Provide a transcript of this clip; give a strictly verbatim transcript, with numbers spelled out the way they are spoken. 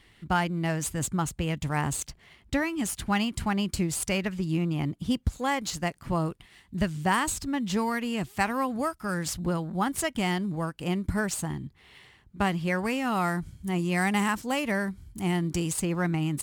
Biden knows this must be addressed. During his twenty twenty-two State of the Union, he pledged that, quote, the vast majority of federal workers will once again work in person. But here we are, a year and a half later, and D C remains